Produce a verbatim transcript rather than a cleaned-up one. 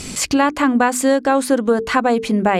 सिख्ला थांबासो गावसोरबो थाबायफिनबाय।